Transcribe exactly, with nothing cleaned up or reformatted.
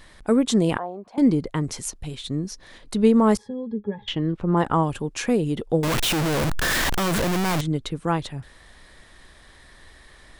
Originally, I intended Anticipations to be my sole digression from my art or trade, or what you will, of an imaginative writer.